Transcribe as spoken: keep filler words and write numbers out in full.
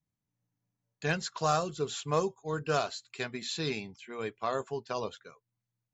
Dense clouds of smoke or dust can be seen through a powerful telescope.